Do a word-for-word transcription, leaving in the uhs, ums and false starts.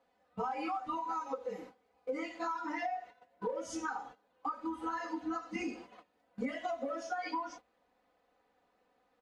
भाइयों दो काम होते हैं, एक काम है घोषणा और दूसरा है उपलब्धि। ये तो घोषणा ही घोषणा